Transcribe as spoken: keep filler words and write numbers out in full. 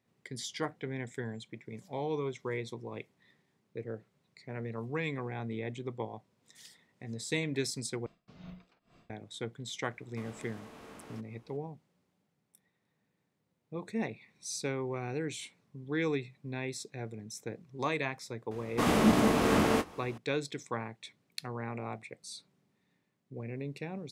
constructive interference between all those rays of light that are kind of in a ring around the edge of the ball, and the same distance away, so constructively interfering when they hit the wall. Okay, so uh, there's really nice evidence that light acts like a wave. Light does diffract around objects when it encounters